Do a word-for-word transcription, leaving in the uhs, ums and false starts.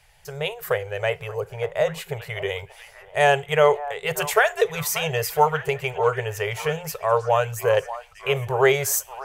a mainframe. They might be looking at edge computing. And, you know, it's a trend that we've seen is forward-thinking organizations are ones that embrace